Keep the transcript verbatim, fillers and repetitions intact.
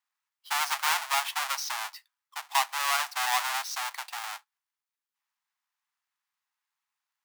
He is a great Vaishnava saint who popularized modern Sankirtana.